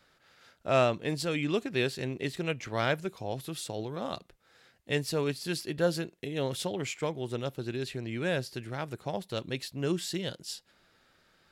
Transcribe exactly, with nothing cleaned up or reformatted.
Um, and so you look at this, and it's going to drive the cost of solar up. And so it's just, it doesn't, you know, solar struggles enough as it is here in the U S to drive the cost up. Makes no sense.